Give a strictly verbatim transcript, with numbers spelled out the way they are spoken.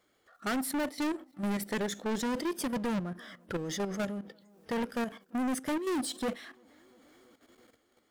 Ан смотрел, моя старушка уже у третьего дома, тоже у ворот, только не на скамеечке,